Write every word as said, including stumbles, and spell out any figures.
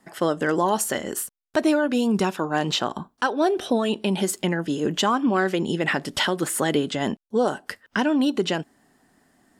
full of their losses, but they were being deferential. At one point in his interview, John Marvin even had to tell the sled agent, "Look, I don't need the gen-